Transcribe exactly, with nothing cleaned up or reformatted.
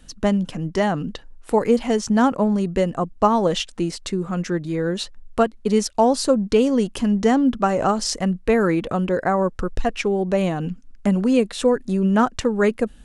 been condemned, for it has not only been abolished these two hundred years, but it is also daily condemned by us and buried under our perpetual ban. And we exhort you not to rake up